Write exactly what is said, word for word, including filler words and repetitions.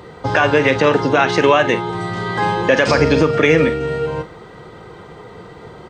का ग, ज्याच्यावर तुझा आशीर्वाद आहे, ज्याच्या पाठी तुझं प्रेम आहे,